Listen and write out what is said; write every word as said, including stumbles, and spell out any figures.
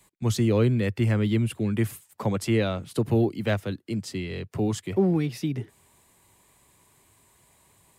må se i øjnene, at det her med hjemmeskolen, det kommer til at stå på, i hvert fald indtil øh, påske. Uh, ikke sige det.